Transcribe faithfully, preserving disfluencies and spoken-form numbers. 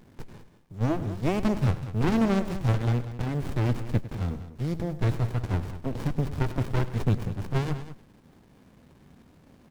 wo jeden Tag, neunundneunzig Tage lang, ein Sales-Tipp dran, wie du besser verkaufst. Und ich habe mich drauf gefreut, das mitzunehmen.